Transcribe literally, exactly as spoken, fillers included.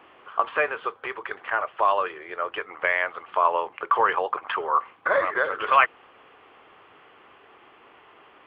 I'm saying this so people can kind of follow you, you know, get in vans and follow the Corey Holcomb tour. Hey, um, that's like